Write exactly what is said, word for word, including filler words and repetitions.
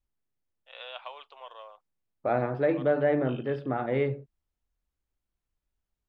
آه، حاولت مرة. فهتلاقيك بقى جربت دايما ال... بتسمع ايه؟